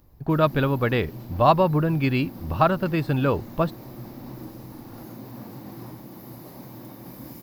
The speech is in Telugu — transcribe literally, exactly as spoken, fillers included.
కూడా పిలువబడే బాబా బుడన్ గిరి భారతదేశంలో పశ్చిమ